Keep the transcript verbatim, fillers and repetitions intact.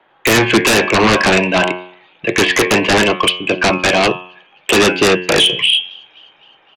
Tenen fruita de cromo de calendari, de creus que penjaven al costat del camperol, rellotge de pesos.